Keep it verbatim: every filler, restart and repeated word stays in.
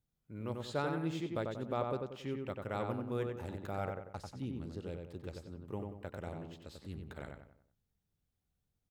نۄقصانہٕ نِش بچنہٕ باپتھ چھِ ٹکراوَن وٲلۍ اہلکار اصلی منٛز رٲبطہٕ گژھنہٕ برٛونٛہہ ٹکراونٕچ تسلیٖم کران۔